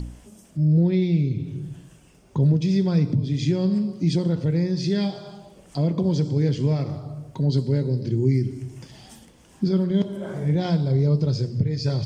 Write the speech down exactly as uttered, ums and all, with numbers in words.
muy, con muchísima disposición, hizo referencia a ver cómo se podía ayudar, cómo se podía contribuir. Esa reunión era general, había otras empresas